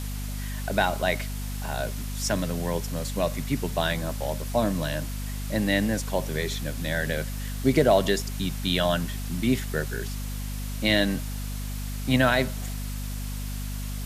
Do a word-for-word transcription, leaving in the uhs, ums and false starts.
about like uh, some of the world's most wealthy people buying up all the farmland. And then this cultivation of narrative. We could all just eat Beyond Beef burgers. And, you know, I